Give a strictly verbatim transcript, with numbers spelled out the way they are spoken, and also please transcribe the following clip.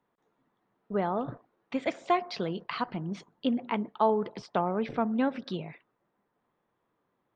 Well, this exactly happens in an old story from Novigrad.